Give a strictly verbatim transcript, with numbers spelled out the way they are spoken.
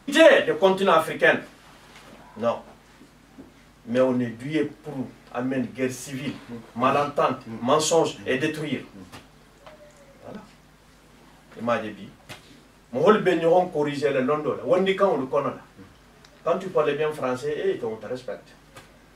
du continent africain. Non. Mais on est doué pour amener guerre civile, malentente, mensonge et détruire. Voilà. Il m'a dit, mon bénéron corriger le London. Quand tu parles bien français, on te respecte.